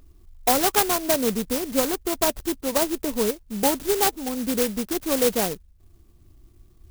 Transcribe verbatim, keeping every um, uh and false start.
অলকানন্দা নদীতে জলপ্রপাতটি প্রবাহিত হয়ে বদ্রীনাথ মন্দিরের দিকে চলে যায়।